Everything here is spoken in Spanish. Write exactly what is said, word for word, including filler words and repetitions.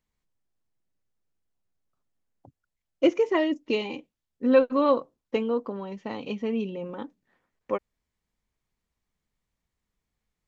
Es que sabes que luego tengo como esa, ese dilema.